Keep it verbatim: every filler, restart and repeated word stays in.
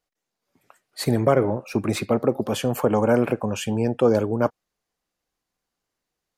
Sin embargo, su principal preocupación fue lograr el reconocimiento de alguna